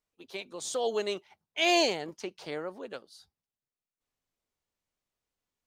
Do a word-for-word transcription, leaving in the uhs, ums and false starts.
We can't go soul winning and take care of widows.